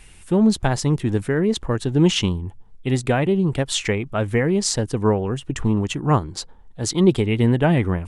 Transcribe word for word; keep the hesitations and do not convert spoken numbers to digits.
Film is passing through the various parts of the machine. It is guided and kept straight by various sets of rollers between which it runs, as indicated in the diagram.